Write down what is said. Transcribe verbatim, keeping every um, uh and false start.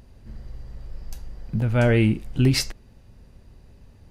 the very least